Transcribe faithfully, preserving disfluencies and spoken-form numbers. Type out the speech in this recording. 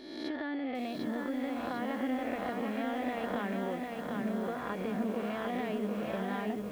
അച്യുതാനന്ദനെ മുകുന്ദൻ കാലഹരണപ്പെട്ട പുണ്യാളനായി കാണുമ്പോൾ കാണുമ്പോൾ അദ്ദേഹം പുണ്യാളനായിരുന്നു എന്നാണ്